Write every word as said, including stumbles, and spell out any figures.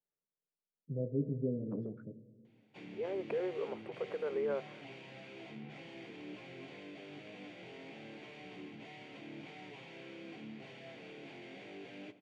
ده بعيد ازاي يعني ايه مكتب؟ يعني تلاقي بيبقى محطوطة كده اللي هي